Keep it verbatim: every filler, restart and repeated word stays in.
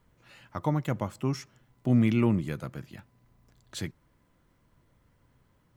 Ακόμα και από αυτούς που μιλούν για τα παιδιά. Ξε...